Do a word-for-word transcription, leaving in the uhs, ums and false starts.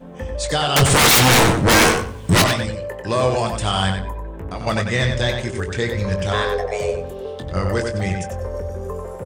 Scott, I'm sorry we're running low on time. I want to again thank you for taking the time to be uh, with me